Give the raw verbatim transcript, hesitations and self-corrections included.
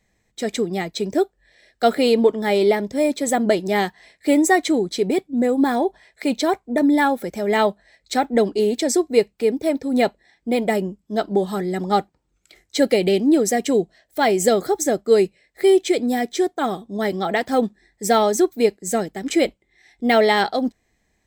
cho chủ nhà chính thức. Có khi một ngày làm thuê cho dăm bảy nhà, khiến gia chủ chỉ biết mếu máo khi chót đâm lao phải theo lao, chót đồng ý cho giúp việc kiếm thêm thu nhập, nên đành ngậm bồ hòn làm ngọt. Chưa kể đến nhiều gia chủ phải dở khóc dở cười khi chuyện nhà chưa tỏ ngoài ngõ đã thông, do giúp việc giỏi tám chuyện. Nào là ông